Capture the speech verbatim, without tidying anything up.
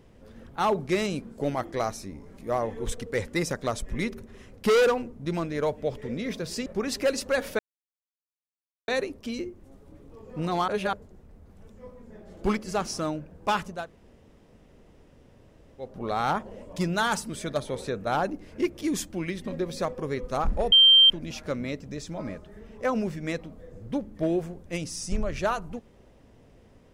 alguém como a classe, os que pertencem à classe política, queiram de maneira oportunista, sim, por isso que eles preferem que não haja politização partidária popular, que nasce no seio da sociedade e que os políticos não devem se aproveitar oportunisticamente desse momento. É um movimento do povo em cima já do